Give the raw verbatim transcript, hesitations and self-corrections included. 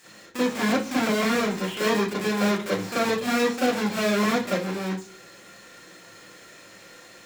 He passed from the lines decided to be made from solitary sedentary life every day.